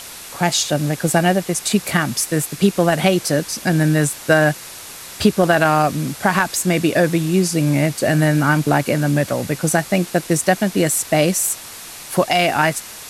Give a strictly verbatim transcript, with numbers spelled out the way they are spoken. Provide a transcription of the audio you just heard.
question, because I know that there's two camps. There's the people that hate it, and then there's the people that are perhaps maybe overusing it, and then I'm like in the middle, because I think that there's definitely a space for A I